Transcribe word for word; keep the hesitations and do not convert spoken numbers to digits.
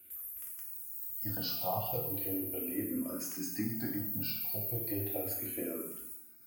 Ihre Sprache und ihr Überleben als distinkte ethnische Gruppe gilt als gefährdet.